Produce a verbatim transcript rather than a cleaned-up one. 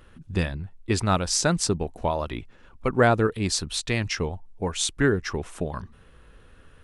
then, is not a sensible quality, but rather a substantial or spiritual form.